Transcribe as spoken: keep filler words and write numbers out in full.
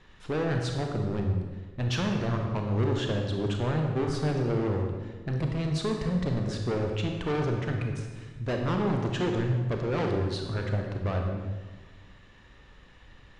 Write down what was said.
flare and smoke in the wind, and shine down upon the little sheds which line both sides of the road, and contain so tempting a display of cheap toys and trinkets that not only the children but their elders are attracted by them.